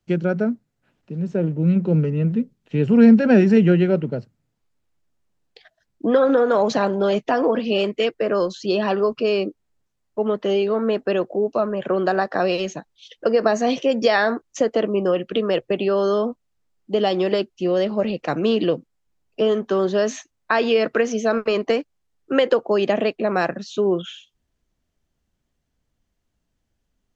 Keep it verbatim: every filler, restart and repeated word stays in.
¿Qué trata? ¿Tienes algún inconveniente? Si es urgente, me dice y yo llego a tu casa. No, no, no, o sea, no es tan urgente, pero sí es algo que, como te digo, me preocupa, me ronda la cabeza. Lo que pasa es que ya se terminó el primer periodo del año lectivo de Jorge Camilo. Entonces, ayer precisamente me tocó ir a reclamar sus,